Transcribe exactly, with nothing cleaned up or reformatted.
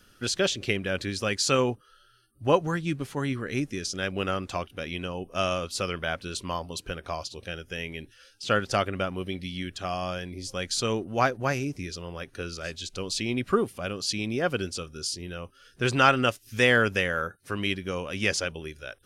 discussion came down to, he's like, so what were you before you were atheist? And I went on and talked about, you know, uh, Southern Baptist, mom was Pentecostal kind of thing, and started talking about moving to Utah. And he's like, so why why atheism? I'm like, because I just don't see any proof. I don't see any evidence of this. You know, there's not enough there there for me to go, yes, I believe that.